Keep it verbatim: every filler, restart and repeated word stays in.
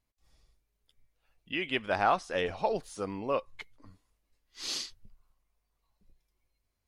You give the house a wholesome look.